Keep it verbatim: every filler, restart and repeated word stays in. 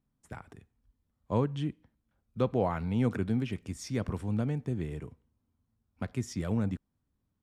state. Oggi, dopo anni, io credo invece che sia profondamente vero, ma che sia una di